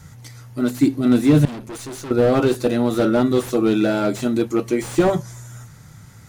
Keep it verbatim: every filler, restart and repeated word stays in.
Bueno, sí, buenos días. En el proceso de ahora estaremos hablando sobre la acción de protección.